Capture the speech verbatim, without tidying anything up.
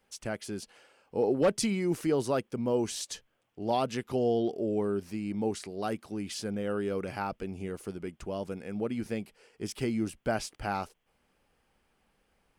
Texas. What to you feels like the most logical or the most likely scenario to happen here for the Big twelve, and, and what do you think is K U's best path?